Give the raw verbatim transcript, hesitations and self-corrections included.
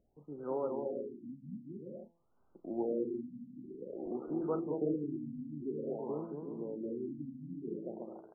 اللي هو و... وفي برضه